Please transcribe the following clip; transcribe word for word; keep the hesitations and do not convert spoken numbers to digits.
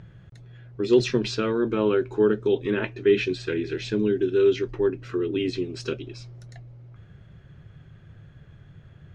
Results from cerebellar cortical inactivation studies are similar to those reported for lesion studies.